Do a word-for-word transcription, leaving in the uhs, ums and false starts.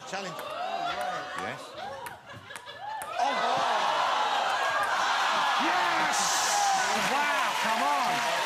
Challenge. Oh, right. Yes. Oh! Yes! Wow, come on!